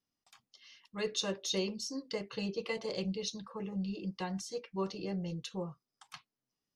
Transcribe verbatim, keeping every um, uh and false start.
Richard Jameson, der Prediger der englischen Kolonie in Danzig, wurde ihr Mentor.